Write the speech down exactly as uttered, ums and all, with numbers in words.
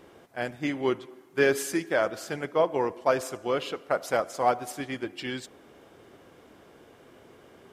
and he would there seek out a synagogue or a place of worship, perhaps outside the city that Jews